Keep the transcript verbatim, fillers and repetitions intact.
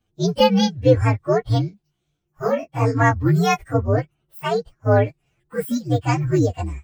Internet ব্যবহার করছেন ᱦᱚᱲ ᱛᱟᱞᱢᱟ ᱵᱩᱱᱤᱭᱟᱹᱫ ᱠᱷᱚᱵᱚᱨ ᱥᱟᱭᱤᱴ ᱦᱚᱲ ᱠᱩᱥᱤ ᱞᱮᱠᱟᱱ ᱦᱩᱭ ᱟᱠᱟᱱᱟ।